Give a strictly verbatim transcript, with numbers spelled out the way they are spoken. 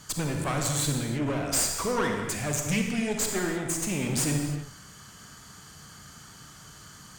Advisors in the U S, Corient has deeply experienced teams in